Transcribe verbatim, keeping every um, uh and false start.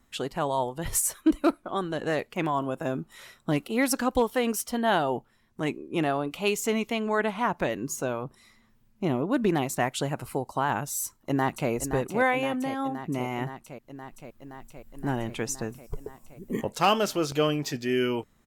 actually tell all of us on the, that came on with him. Like, here's a couple of things to know, like, you know, in case anything were to happen. So, you know, it would be nice to actually have a full class in that case. In but that case, where I am now, nah, in that case, in that case, in that case, not interested. Well, Thomas was going to do